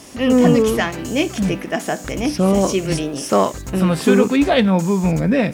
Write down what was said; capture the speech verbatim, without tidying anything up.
うん、たぬきさんね来てくださってね、うん、久しぶりにそう、うん、その収録以外の部分がね